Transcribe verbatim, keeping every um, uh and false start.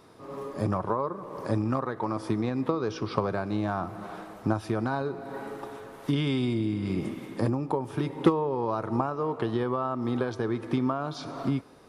en horror, en no reconocimiento de su soberanía nacional y en un conflicto armado que lleva miles de víctimas y